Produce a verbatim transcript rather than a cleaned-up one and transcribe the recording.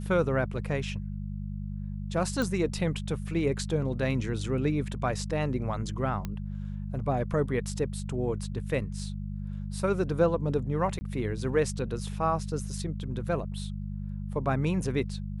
Further application. Just as the attempt to flee external danger is relieved by standing one's ground and by appropriate steps towards defense, so the development of neurotic fear is arrested as fast as the symptom develops, for by means of it,